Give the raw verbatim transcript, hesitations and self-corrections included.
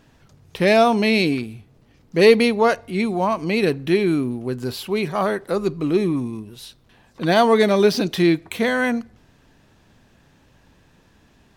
Tell me, baby, what you want me to do with the sweetheart of the blues. And now we're going to listen to Karen